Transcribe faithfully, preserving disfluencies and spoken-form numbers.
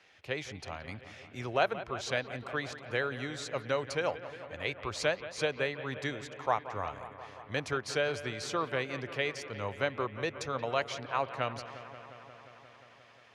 timing, eleven percent increased their use of no-till, and eight percent said they reduced crop drying. Mintert says the survey indicates the November midterm election outcomes